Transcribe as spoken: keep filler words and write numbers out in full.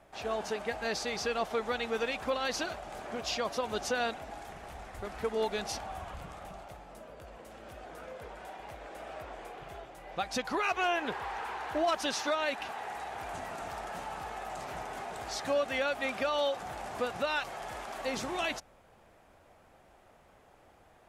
Charlton get their season off and running with an equaliser. Good shot on the turn from Kermorgant. Back to Grabban. What a strike! Scored the opening goal, but that is right.